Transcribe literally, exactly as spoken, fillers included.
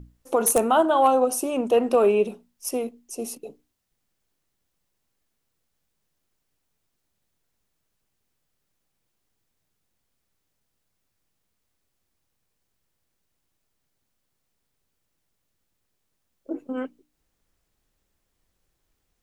por semana o algo así intento ir. Sí, sí, sí. Ujú.